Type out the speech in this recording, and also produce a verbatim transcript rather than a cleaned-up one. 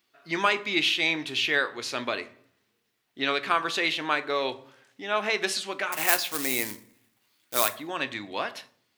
you might be ashamed to share it with somebody. You know, the conversation might go, you know, hey, this is what God has for me. And they're like, you want to do what?